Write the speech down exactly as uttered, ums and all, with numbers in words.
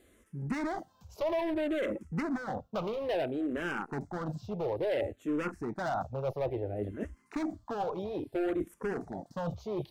でも、その上で、でも、まあみんながみんな国公立志望で中学生から目指すわけじゃないじゃない？結構いい公立高校、その地域